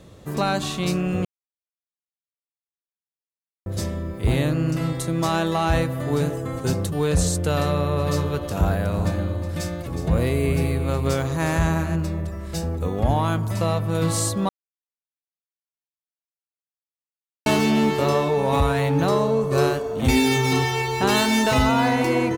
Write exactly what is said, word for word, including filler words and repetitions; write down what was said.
flashing into my life with the twist of a dial, the wave of her hand, the warmth of her smile. And though I know that you and I